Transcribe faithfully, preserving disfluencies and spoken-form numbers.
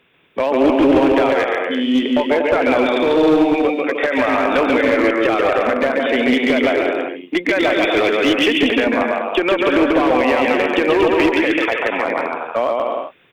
တော့ဝတ္ထုဝါဒဒီဩဂတ်စ်နောက်ဆုံးအထက်မှာလုံမယ်လို့ကြားတော့အတအချိန်ကြီးကတ်လိုက်ဒီကတ်လိုက်ဆိုတော့ဒီဖြစ်တဲ့မှာကျွန်တော်ဘယ်လိုပါဝင်ရမလဲကျွန်တော်တို့ပြီးပြထိုက်တယ်မှာနော်